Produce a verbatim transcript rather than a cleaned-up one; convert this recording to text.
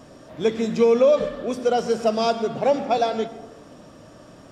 लेकिन जो लोग उस तरह से समाज में भ्रम फैलाने